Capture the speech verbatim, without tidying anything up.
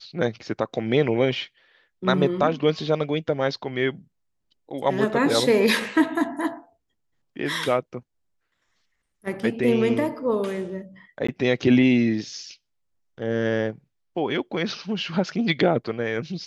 né, que você tá comendo o lanche, na metade do Uhum. lanche você já não aguenta mais comer o- a Você já tá mortadela. cheio. Exato. Aí Aqui tem muita tem, coisa. aí tem aqueles, é, pô, eu conheço um churrasquinho de gato, né?